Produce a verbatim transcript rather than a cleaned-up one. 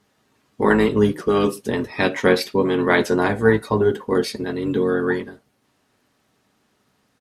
Ornately clothed and hat-dressed woman rides an ivory colored horse in an indoor arena.